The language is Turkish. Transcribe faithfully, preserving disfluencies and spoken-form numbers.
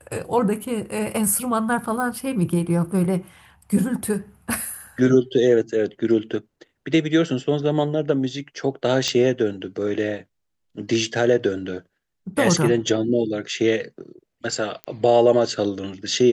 E, oradaki e, enstrümanlar falan şey mi geliyor böyle gürültü? Gürültü, evet evet, gürültü. Bir de biliyorsun son zamanlarda müzik çok daha şeye döndü, böyle dijitale döndü. Doğru. Eskiden canlı olarak şeye, mesela bağlama çalınırdı, şey